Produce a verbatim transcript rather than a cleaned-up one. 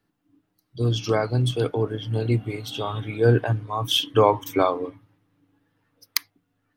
Those dragons were originally based on real and muffed dog flour.